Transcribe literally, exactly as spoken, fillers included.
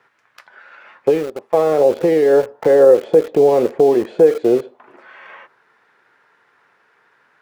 These are the finals here, pair of sixty-one to forty-sixes.